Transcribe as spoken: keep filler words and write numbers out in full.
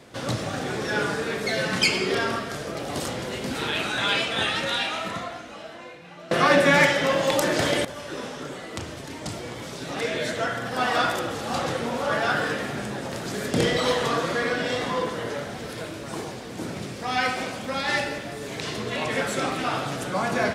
Contact.